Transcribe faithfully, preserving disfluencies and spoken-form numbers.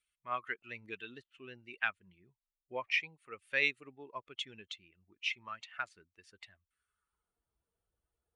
Margaret lingered a little in the avenue, watching for a favourable opportunity in which she might hazard this attempt.